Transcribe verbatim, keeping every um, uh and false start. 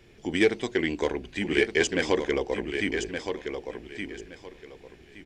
Cubierto que lo incorruptible es mejor que lo corruptible, es mejor que lo corruptible, es mejor que lo corruptible.